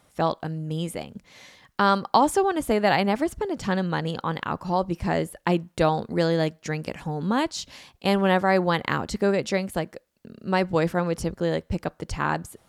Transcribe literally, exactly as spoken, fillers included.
felt amazing. Um, also want to say that I never spend a ton of money on alcohol because I don't really like drink at home much. And whenever I went out to go get drinks, like my boyfriend would typically like pick up the tabs